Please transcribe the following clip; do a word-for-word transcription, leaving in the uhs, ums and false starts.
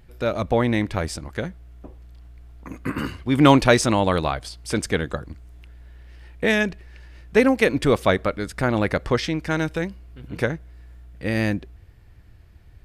the, a boy named Tyson, okay? We've known Tyson all our lives, since kindergarten. And they don't get into a fight, but it's kind of like a pushing kind of thing, mm-hmm. okay? And